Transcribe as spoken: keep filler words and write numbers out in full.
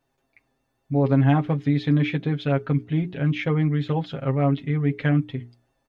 More than half of these initiatives are complete and showing results around Erie County.